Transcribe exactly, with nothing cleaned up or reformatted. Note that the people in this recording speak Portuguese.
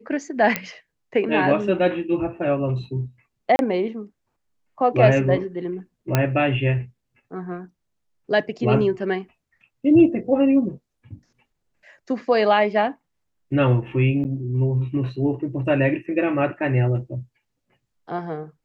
microcidade. Tem É igual a nada. cidade do Rafael lá no sul. É mesmo? Qual que é Lá a é, cidade dele, mano? lá é Bagé. Aham. Lá é Lá. pequenininho também. E nem tem porra nenhuma. Tu foi lá já? Não, eu fui no, no sul, eu fui em Porto Alegre e fui em Gramado, Canela, só. Aham.